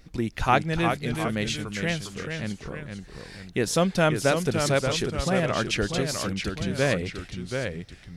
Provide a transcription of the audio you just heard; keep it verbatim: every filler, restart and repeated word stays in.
cognitive, cognitive information, information transfer, transfer end quote. End quote. Yet sometimes Yet that's sometimes the discipleship that's plan our churches seem to convey.